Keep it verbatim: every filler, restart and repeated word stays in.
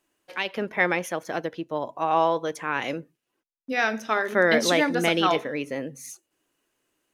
I compare myself to other people all the time. Yeah, it's hard. For Instagram like many help. different reasons.